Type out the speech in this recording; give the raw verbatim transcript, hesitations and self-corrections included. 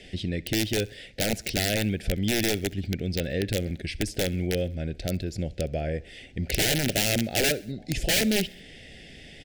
nicht in der Kirche, ganz klein, mit Familie, wirklich mit unseren Eltern und Geschwistern nur. Meine Tante ist noch dabei, im kleinen Rahmen. Aber ich freue mich,